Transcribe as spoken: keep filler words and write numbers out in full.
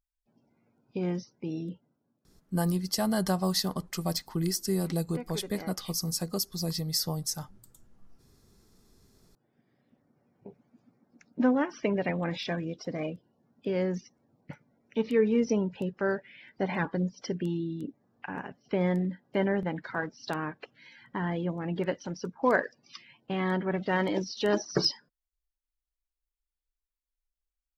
is the... Na niewidziane dawał się odczuwać kulisty i odległy pośpiech nadchodzącego spoza ziemi słońca. The last thing that I want to show you today is if you're using paper that happens to be uh, thin, thinner than cardstock, uh, you'll want to give it some support. And what I've done is just